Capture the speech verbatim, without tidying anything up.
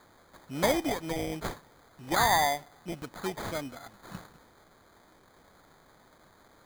Maybe it means y'all need to preach sometime.